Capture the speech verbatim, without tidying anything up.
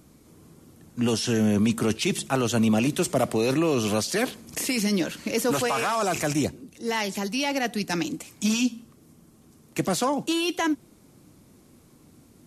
los eh, microchips a los animalitos para poderlos rastrear? Sí, señor. Eso ¿Los fue... pagaba la alcaldía? La alcaldía gratuitamente. ¿Y qué pasó? Y también...